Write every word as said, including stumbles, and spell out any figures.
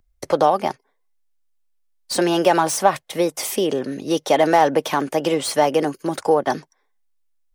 på dagen. Som i en gammal svartvit film gick jag den välbekanta grusvägen upp mot gården.